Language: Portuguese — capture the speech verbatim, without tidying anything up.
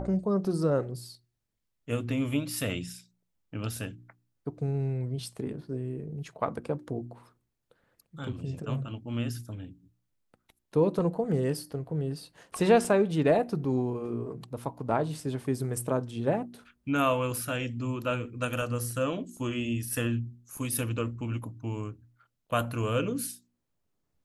Com quantos anos? Eu tenho vinte e seis. E você? Eu com vinte e três, vou fazer vinte e quatro daqui a pouco. Ah, Tô mas então tá tentando. no começo também. Tô, tô no começo, tô no começo. Você já saiu direto do, da faculdade? Você já fez o mestrado direto? Não, eu saí do, da, da graduação, fui, ser, fui servidor público por quatro anos.